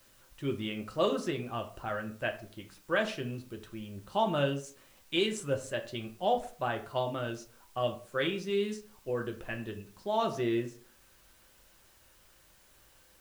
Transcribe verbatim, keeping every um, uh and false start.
To the enclosing of parenthetic expressions between commas is the setting off by commas of phrases or dependent clauses